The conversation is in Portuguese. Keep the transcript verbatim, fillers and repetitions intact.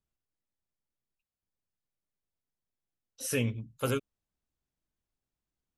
Sim, fazer.